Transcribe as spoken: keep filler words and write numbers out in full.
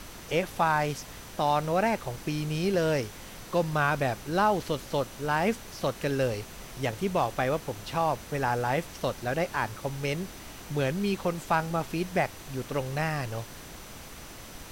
X-Files ตอนแรกของปีนี้เลยก็มาแบบเล่าสดๆไลฟ์สดกันเลยอย่างที่บอกไปว่าผมชอบเวลาไลฟ์สดแล้วได้อ่านคอมเมนต์เหมือนมีคนฟังมาฟีดแบ็กอยู่ตรงหน้าเนาะ